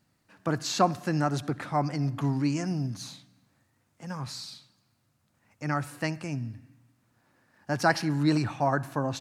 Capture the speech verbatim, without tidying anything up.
but it's something that has become ingrained in us, in our thinking. That's actually really hard for us